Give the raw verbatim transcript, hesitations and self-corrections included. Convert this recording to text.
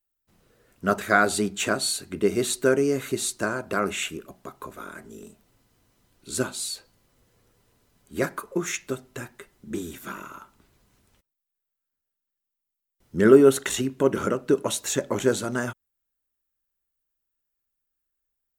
Nadchází čas, kdy historie chystá další opakování. Zas. Jak už to tak bývá. Miluju skřípot hrotu ostře ořezaného